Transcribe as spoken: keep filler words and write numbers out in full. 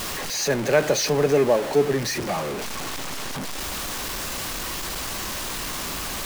Centrat a sobre del balcó principal.